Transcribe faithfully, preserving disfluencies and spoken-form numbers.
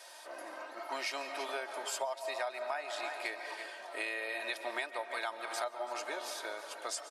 O conjunto de, que o pessoal esteja ali mais e que eh, neste momento, ou depois amanhã passado, vamos ver se, se